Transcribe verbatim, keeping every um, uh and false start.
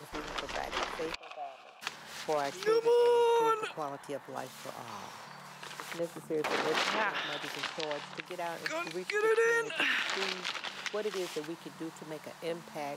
providing safe environment for our children and improve the quality of life for all. It's necessary for us mothers in charge to get out and reach the community, see what it is that we can do to make an impact